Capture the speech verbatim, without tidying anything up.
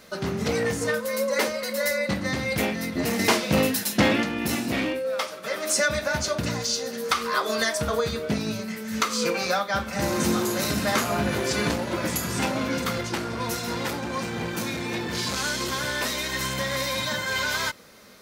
Tell me about your passion. I won't ask for where you've been. Shit, we all got past. My main back on the juice.